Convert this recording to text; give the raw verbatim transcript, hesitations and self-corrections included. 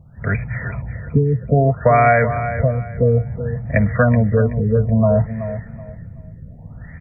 two, four, five, and friendly break original.